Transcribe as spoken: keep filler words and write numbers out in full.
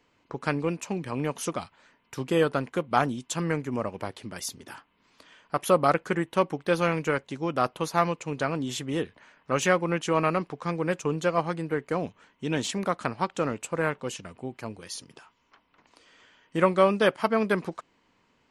북한군 총 병력 수가 두 개 여단급 만 이천 명 규모라고 밝힌 바 있습니다. 앞서 마르크 류터 북대서양조약기구 나토 사무총장은 이십이일 러시아군을 지원하는 북한군의 존재가 확인될 경우 이는 심각한 확전을 초래할 것이라고 경고했습니다. 이런 가운데 파병된 북한